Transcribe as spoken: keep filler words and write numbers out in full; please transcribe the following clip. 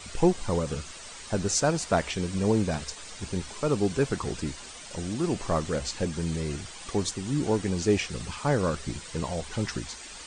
Pope, however, had the satisfaction of knowing that, with incredible difficulty, a little progress had been made towards the reorganization of the hierarchy in all countries.